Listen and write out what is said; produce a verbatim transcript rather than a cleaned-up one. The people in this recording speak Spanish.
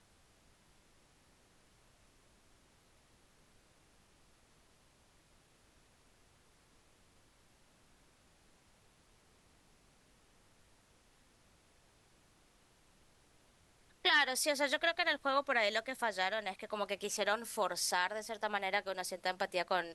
Claro, sí, o sea, yo creo que en el juego por ahí lo que fallaron es que como que quisieron forzar de cierta manera que uno sienta empatía con